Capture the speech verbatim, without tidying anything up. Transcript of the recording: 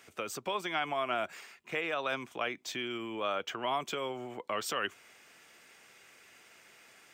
Supposing I'm on a K L M flight to uh, Toronto, or sorry,